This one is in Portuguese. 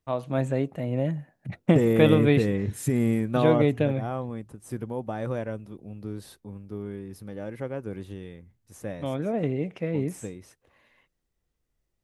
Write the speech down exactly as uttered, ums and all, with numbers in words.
House, mas aí tem, né? Pelo Tem, visto. tem. Sim, Joguei nossa, também. jogava muito. Se do meu bairro era um do- um dos, um dos melhores jogadores de, de Olha C S aí, que é isso. um ponto seis.